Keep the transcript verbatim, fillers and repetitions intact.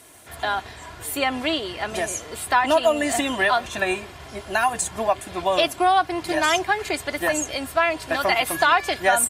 uh, Siem Reap. I mean, yes. starting not only Siem Reap, uh, actually. It, now it's grew up to the world. It's grown up into yes. nine countries, but it's yes. in, inspiring to know that it started yes. from